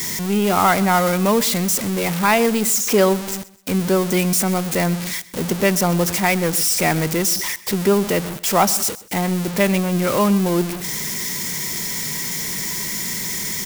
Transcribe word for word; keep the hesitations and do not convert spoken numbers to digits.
We are in our emotions, and they're highly skilled in building, some of them, it depends on what kind of scam it is, to build that trust, and depending on your own mood,